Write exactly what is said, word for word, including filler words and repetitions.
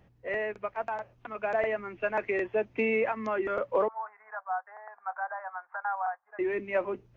Baqataa magaalaa Yaman sana keessatti amma Oromoo hiriira baatee magaalaa Yaman sana waajjira U N